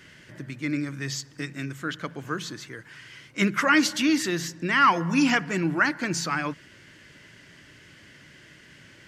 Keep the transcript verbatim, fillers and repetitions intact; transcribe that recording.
At the beginning of this, in the first couple verses here. In Christ Jesus, now we have been reconciled.